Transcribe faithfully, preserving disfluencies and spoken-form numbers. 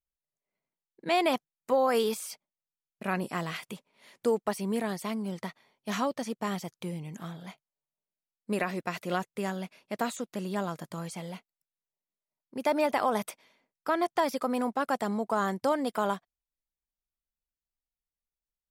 Mene pois, Rani älähti, tuuppasi Miran sängyltä ja hautasi päänsä tyynyn alle. Mira hypähti lattialle ja tassutteli jalalta toiselle. Mitä mieltä olet? Kannattaisiko minun pakata mukaan tonnikala